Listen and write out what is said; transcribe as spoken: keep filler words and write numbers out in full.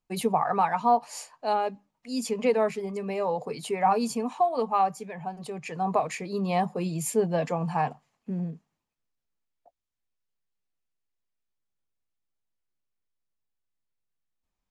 回去玩儿嘛，然后，呃，疫情这段时间就没有回去，然后疫情后的话，基本上就只能保持一年回一次的状态了。嗯。